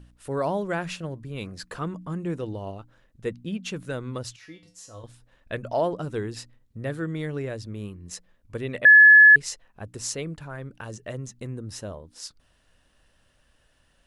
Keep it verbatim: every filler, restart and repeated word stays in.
For all rational beings come under the law that each of them must treat itself and all others never merely as means, but in every case at the same time as ends in themselves.